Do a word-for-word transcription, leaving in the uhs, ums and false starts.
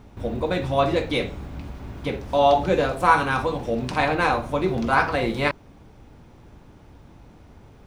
ผมก็ไม่พอที่จะเก็บเก็บออมเพื่อจะสร้างอนาคตของผมภายข้างหน้ากับคนที่ผมรักอะไรอย่างเงี้ย